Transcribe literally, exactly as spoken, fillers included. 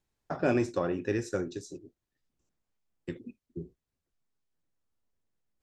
Bacana a história, interessante, assim.